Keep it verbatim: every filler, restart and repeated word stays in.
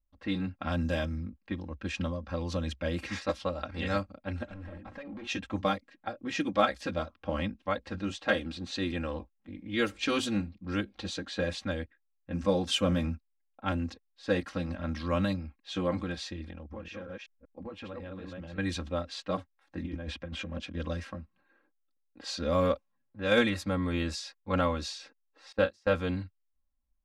and um, people were pushing him up hills on his bike and stuff like that, you yeah. know. And, and I think we should go back. We should go back to that point, back to those times, and say, you know, your chosen route to success now involves swimming and cycling and running. So I'm going to say, you know, what's your what's your like earliest memories of that stuff that you now spend so much of your life on? So the earliest memory is when I was seven.